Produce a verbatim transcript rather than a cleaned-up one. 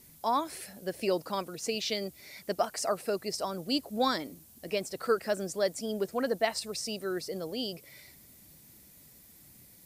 Off-the-field conversation, the Bucs are focused on week one against a Kirk Cousins-led team with one of the best receivers in the league.